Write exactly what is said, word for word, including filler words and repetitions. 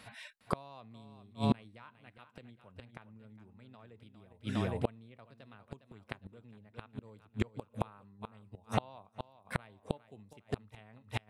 ก็มีนัยยะนะครับจะมีผลทางการเมืองอยู่ไม่น้อยเลยทีเดียวพี่น้อยวันนี้เราก็จะมาพูดคุยกันเรื่องนี้นะครับโดยยกบทความในหัวข้อใครควบคุมสิทธิทำแท้ง